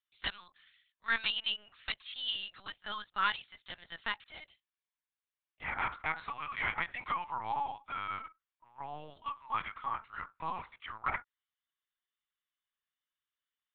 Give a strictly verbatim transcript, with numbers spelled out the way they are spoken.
some remaining fatigue with those body systems affected. Yeah, absolutely. I think overall the role of mitochondria, both direct